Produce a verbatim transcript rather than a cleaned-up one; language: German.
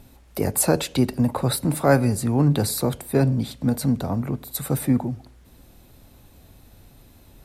Derzeit steht eine kostenfreie Version der Software nicht mehr zum Download zur Verfügung.